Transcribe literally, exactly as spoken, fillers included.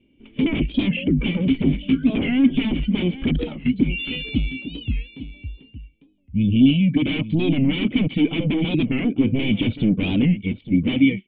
Attention, may I address today's proposal? Mm-hmm. Good afternoon and welcome to Under the Boat with me, Justin Briner. It's the radio